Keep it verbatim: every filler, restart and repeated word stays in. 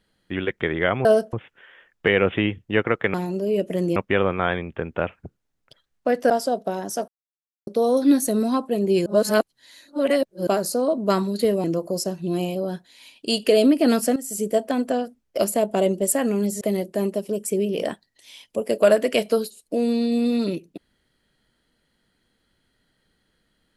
posible que digamos, pero sí, yo creo que no, trabajando y aprendiendo. no pierdo nada en intentar. Pues todo paso a paso, todos nacemos aprendidos, o sea, sobre paso vamos llevando cosas nuevas y créeme que no se necesita tanta, o sea, para empezar no necesita tener tanta flexibilidad, porque acuérdate que esto es un,